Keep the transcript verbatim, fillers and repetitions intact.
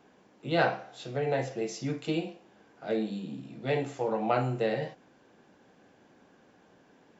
Yeah, it's a very nice place. U K, I went for a month there.